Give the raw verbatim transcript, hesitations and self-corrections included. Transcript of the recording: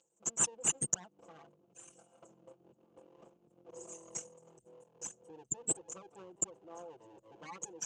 services dot com. When it comes to telco technology, the Goggin is